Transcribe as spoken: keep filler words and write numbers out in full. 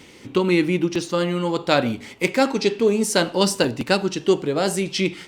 Tome je vid učestvovanja u novotariji. E kako će to insan ostaviti, kako će to prevazići?